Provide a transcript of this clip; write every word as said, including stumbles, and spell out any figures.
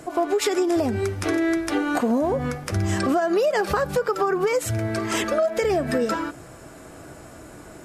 O păpușă din lemn. Cum? Vă miră faptul că vorbesc? Nu trebuie.